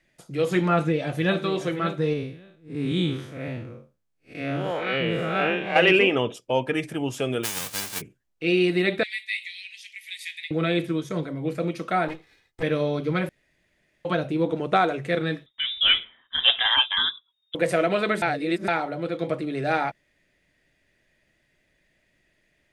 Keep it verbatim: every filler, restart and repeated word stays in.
Yo soy más de, al final de todo soy más de... ¿Ali Linux o qué distribución de Linux? Y directamente yo no soy preferencia de ninguna distribución, que me gusta mucho Kali, pero yo me refiero al operativo como tal, al kernel. Porque si hablamos de versatilidad, hablamos de compatibilidad,